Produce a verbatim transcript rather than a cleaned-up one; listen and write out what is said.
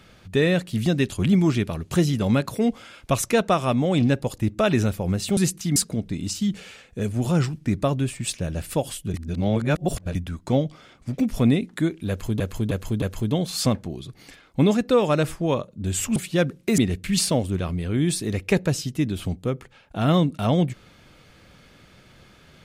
d'air qui vient d'être limogé par le président Macron parce qu'apparemment il n'apportait pas les informations estimées escomptées. Et si vous rajoutez par-dessus cela la force de les deux camps, vous comprenez que la prudence s'impose. On aurait tort à la fois de sous-fiable estimer la puissance de l'armée russe et la capacité de son peuple à endurer.